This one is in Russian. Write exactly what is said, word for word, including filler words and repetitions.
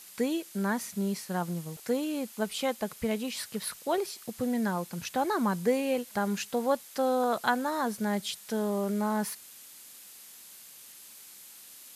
ты нас с ней сравнивал. Ты вообще так периодически вскользь упоминал, там, что она модель, там, что вот э, она, значит, э, на